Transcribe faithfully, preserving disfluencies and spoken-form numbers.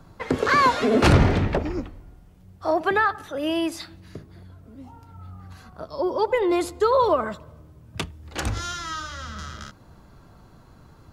Open up, please. Open this door.